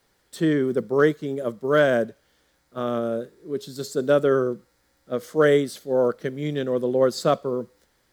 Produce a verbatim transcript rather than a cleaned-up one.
two, the breaking of bread, uh, which is just another uh, phrase for communion or the Lord's Supper.